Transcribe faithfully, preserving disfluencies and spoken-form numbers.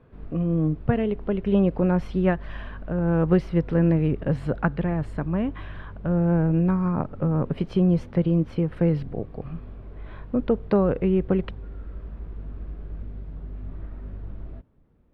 Перелік поліклінік у нас є висвітлений з адресами на офіційній сторінці Фейсбуку. Ну, тобто, і полік...